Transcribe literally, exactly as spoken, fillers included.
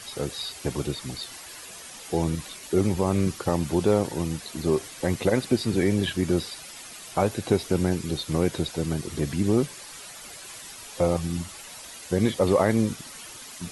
als der Buddhismus. Und irgendwann kam Buddha und so ein kleines bisschen so ähnlich wie das Alte Testament und das Neue Testament in der Bibel. Ähm, wenn ich, also ein